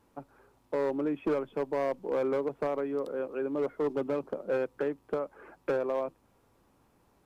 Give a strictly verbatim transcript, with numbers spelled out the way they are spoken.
oo maleeshiyada al-shabaab looga saarayo ciidamada xoogga dalka ee qaybta labaad